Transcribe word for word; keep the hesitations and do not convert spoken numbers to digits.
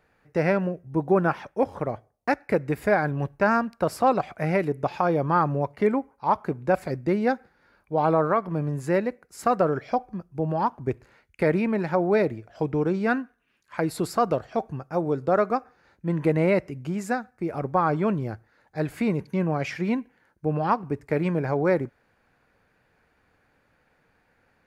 اتهامه بجنح أخرى. أكد دفاع المتهم تصالح أهالي الضحايا مع موكله عقب دفع الدية، وعلى الرغم من ذلك صدر الحكم بمعاقبة كريم الهواري حضوريا، حيث صدر حكم أول درجة من جنايات الجيزة في أربعة يونيو ألفين واثنين وعشرين بمعاقبة كريم الهواري